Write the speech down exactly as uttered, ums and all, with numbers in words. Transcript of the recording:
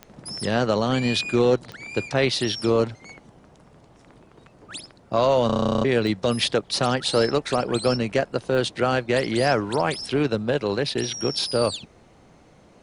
Yeah, the line is good, the pace is good. Oh, really bunched up tight, so it looks like we're going to get the first drive gate. Yeah, right through the middle. This is good stuff.